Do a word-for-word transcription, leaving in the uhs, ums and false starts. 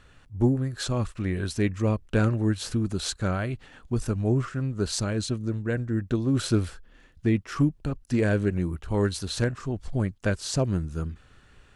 booming softly as they dropped downwards through the sky, with a motion the size of them rendered delusive. They trooped up the avenue towards the central point that summoned them.